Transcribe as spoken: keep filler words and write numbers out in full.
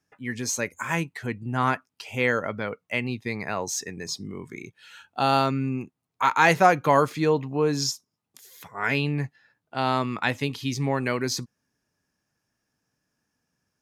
you're just like, I could not care about anything else in this movie. Um, I, I thought Garfield was fine. Um, I think he's more noticeable.